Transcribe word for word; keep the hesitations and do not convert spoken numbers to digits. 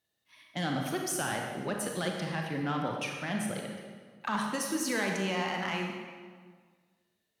And on the flip side, what's it like to have your novel translated? Ah, this was your idea, and I